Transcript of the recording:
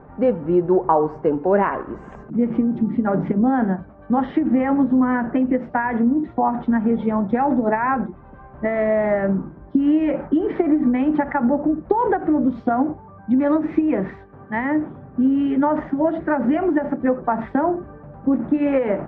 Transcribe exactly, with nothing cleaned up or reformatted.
devido aos temporais. Nesse último final de semana, nós tivemos uma tempestade muito forte na região de Eldorado, é, que infelizmente acabou com toda a produção de melancias, né? E nós hoje trazemos essa preocupação porque